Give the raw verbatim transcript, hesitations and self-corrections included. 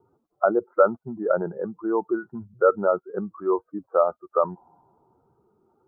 Alle Pflanzen, die einen Embryo bilden, werden als Embryophyta zusammengesetzt.